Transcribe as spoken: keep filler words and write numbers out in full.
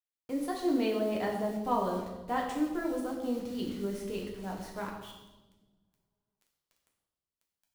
In such a melee as then followed, that trooper was lucky indeed who escaped without a scratch.